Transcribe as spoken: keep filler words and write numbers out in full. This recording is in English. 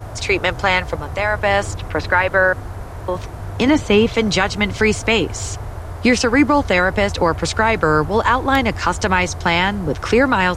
treatment plan from a therapist, prescriber, in a safe and judgment-free space. Your Cerebral therapist or prescriber will outline a customized plan with clear milestones